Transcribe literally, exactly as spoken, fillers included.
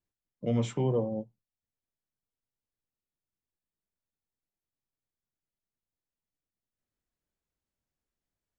ومشهورة.